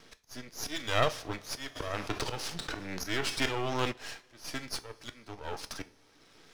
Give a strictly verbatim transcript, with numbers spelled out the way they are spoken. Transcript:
Sind Sehnerv und Sehbahn betroffen, können Sehstörungen bis hin zur Erblindung auftreten.